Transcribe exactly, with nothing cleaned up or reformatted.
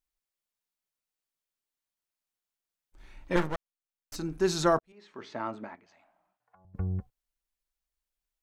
Hey everybody, this is our piece for Sounds Magazine.